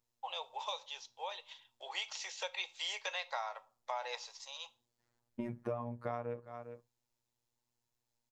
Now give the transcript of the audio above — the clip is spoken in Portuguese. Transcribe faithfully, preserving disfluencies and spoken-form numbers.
né? Eu gosto de spoiler. O Rick se sacrifica, né, cara? Parece assim. Então, cara, cara,